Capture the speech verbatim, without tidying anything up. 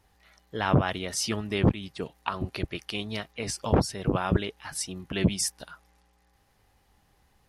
La variación de brillo, aunque pequeña, es observable a simple vista.